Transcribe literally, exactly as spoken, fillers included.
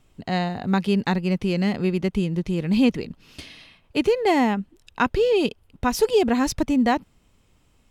මගින් අරගෙන තියෙන විවිධ තීන්දුව తీරන හේතුවෙන්. ඉතින් අපි පසුගිය බ්‍රහස්පතින්දාත්